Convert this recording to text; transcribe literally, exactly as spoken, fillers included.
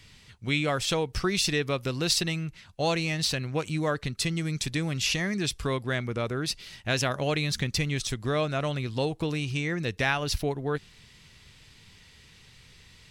We are so appreciative of the listening audience and what you are continuing to do in sharing this program with others as our audience continues to grow, not only locally here in the Dallas-Fort Worth